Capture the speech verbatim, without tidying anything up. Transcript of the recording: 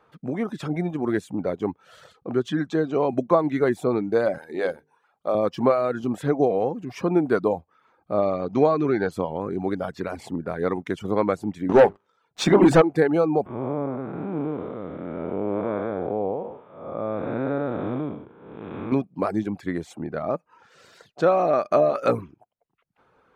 목이 이렇게 잠기는지 모르겠습니다. 좀 며칠째 저 목감기가 있었는데 예, 아, 주말을 좀 새고 좀 쉬었는데도 아, 노안으로 인해서 목이 나질 않습니다. 여러분께 죄송한 말씀드리고 지금 이 상태면 뭐 많이 좀 드리겠습니다. 자, 아, 음.